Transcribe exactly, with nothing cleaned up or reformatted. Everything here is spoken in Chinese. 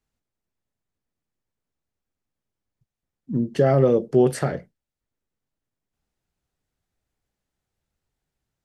你加了菠菜，